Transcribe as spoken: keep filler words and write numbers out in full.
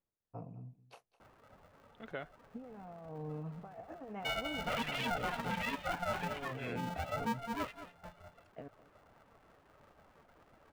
Um, okay. You know, but other than that, really, um,